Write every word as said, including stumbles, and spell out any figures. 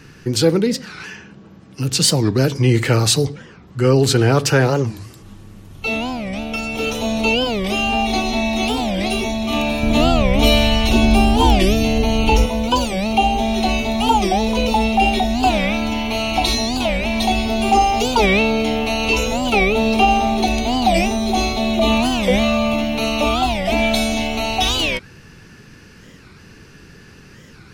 In the seventies, and it's a song about Newcastle, girls in our town.